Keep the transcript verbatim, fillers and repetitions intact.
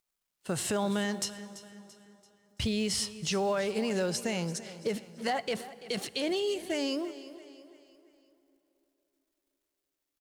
fulfillment, peace, joy, any of those things. If that, if if anything